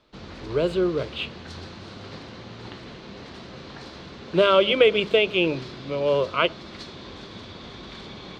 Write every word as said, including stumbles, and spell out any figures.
Resurrection. Now, you may be thinking, well, I